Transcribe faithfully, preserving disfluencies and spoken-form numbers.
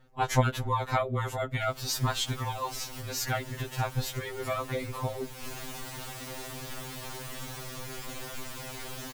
I tried to work out whether I'd be able to smash the glass and escape with the tapestry without getting caught.